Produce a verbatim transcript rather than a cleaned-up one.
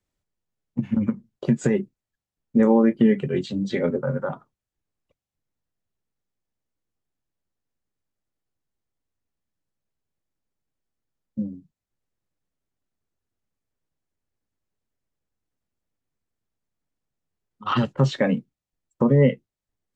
きつい。寝坊できるけど一日がぐだぐだ。うん。あ、確かに。それ、